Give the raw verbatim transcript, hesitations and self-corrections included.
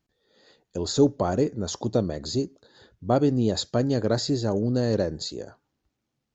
El seu pare, nascut a Mèxic, va venir a Espanya gràcies a una herència.